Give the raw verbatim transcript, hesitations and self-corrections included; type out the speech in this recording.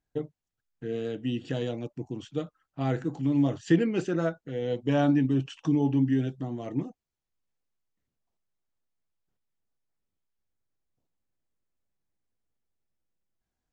e, bir hikaye anlatma konusunda harika kullanım var. Senin mesela e, beğendiğin, böyle tutkun olduğun bir yönetmen var mı?